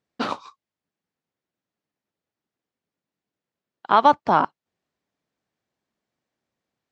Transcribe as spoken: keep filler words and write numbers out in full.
아바타.